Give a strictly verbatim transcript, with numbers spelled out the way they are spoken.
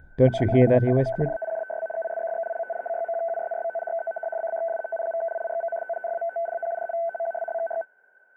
Don't you hear that? He whispered.